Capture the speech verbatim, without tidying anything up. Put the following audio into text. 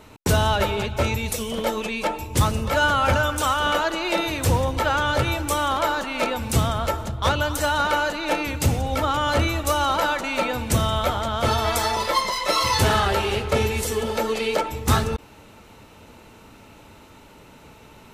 தாயே திரிசூலி அங்காள மாரி ஓங்காரி மாரியம்மா அலங்காரி பூமாரி வாடியம்மா தாயே திரிசூலி